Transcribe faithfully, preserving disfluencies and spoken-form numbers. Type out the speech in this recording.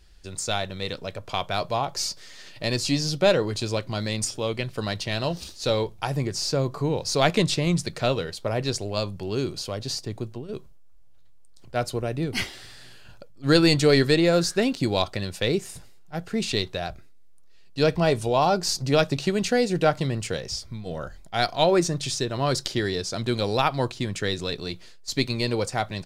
inside and made it like a pop-out box, and it's Jesus better, which is like my main slogan for my channel. So I think it's so cool. So I can change the colors, but I just love blue, so I just stick with blue. That's what I do. Really enjoy your videos. Thank you, Walking in Faith. I appreciate that. Do you like my vlogs? Do you like the Q and trays or documentaries more? I'm always interested. I'm always curious. I'm doing a lot more Q and trays lately, speaking into what's happening